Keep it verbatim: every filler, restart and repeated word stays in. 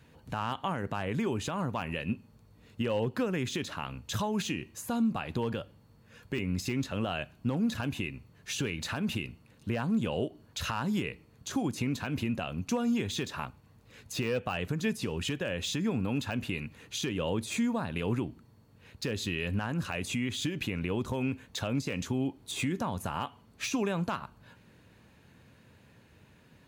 达二百六十二万人，有各类市场、超市三百多个，并形成了农产品、水产品、粮油、茶叶、畜禽产品等专业市场，且百分之九十的食用农产品是由区外流入，这使南海区食品流通呈现出渠道杂、数量大、